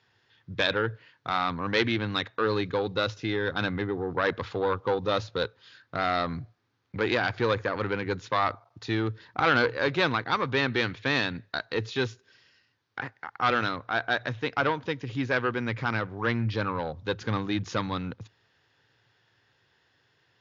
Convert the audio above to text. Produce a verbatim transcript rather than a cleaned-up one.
better, um, or maybe even like early Gold Dust here. I know maybe we're right before Gold Dust, but um, but yeah, I feel like that would have been a good spot too. I don't know. Again, like I'm a Bam Bam fan. It's just I, I don't know. I, I think I don't think that he's ever been the kind of ring general that's going to lead someone